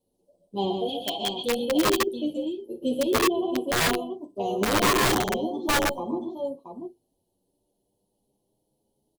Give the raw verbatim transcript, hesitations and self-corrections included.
mà cái cả chi phí chi phí chi phí nó rất là cao. Còn nếu mà hơi khổng hơi khổng